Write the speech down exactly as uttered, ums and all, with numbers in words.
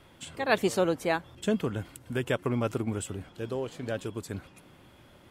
Care ar fi soluția? Centurile, vechea problema Târgu Mureșului, de douăzeci și cinci de ani cel puțin.